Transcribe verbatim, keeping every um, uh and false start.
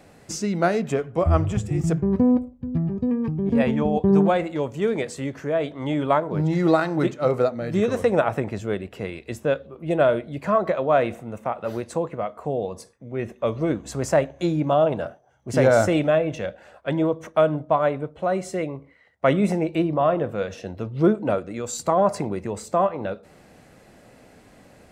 C major, but I'm just, it's a... Yeah, you're, the way that you're viewing it, so you create new language. New language the, over that major The chord. Other thing that I think is really key is that, you know, you can't get away from the fact that we're talking about chords with a root. So we're saying E minor, we're saying yeah. C major, and, you, and by replacing, by using the E minor version, the root note that you're starting with, your starting note,